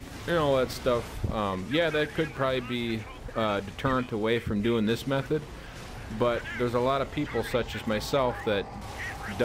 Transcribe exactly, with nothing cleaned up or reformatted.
and all that stuff. Um, yeah, that could probably be a deterrent away from doing this method, but there's a lot of people such as myself that